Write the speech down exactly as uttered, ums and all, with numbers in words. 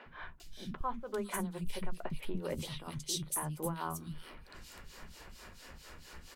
possibly kind of pick up a few additional seats as well.